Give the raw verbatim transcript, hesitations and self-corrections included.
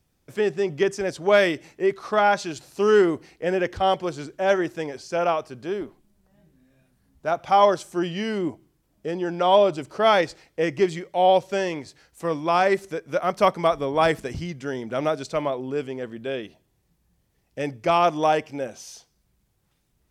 If anything gets in its way, it crashes through and it accomplishes everything it set out to do. That power is for you in your knowledge of Christ. It gives you all things for life. That, that I'm talking about the life that he dreamed. I'm not just talking about living every day. And God-likeness.